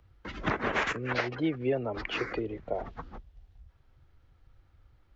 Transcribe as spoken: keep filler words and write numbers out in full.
найди веном четыре ка